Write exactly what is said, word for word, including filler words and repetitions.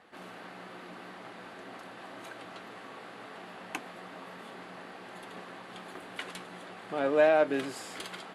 My lab is